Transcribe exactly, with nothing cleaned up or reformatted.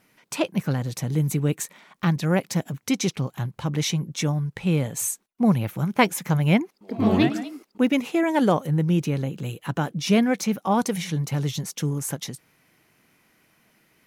technical editor Lindsay Wicks, and director of digital and publishing John Pearce. Morning, everyone. Thanks for coming in. Good morning. morning. We've been hearing a lot in the media lately about generative artificial intelligence tools such as